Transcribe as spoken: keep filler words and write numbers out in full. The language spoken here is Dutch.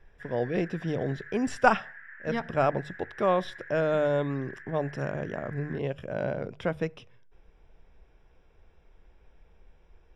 vooral weten via onze Insta, het ja. Brabantse podcast. Um, want uh, ja, hoe meer uh, traffic...